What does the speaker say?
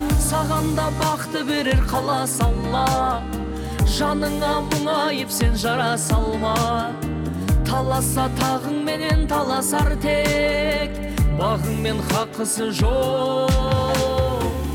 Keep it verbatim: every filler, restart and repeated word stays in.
Сағанда бақты берер қала салма, жаныңа мұңайып сен жара салма. Таласа тағың менен таласар тек, бағың мен хақысы жоқ.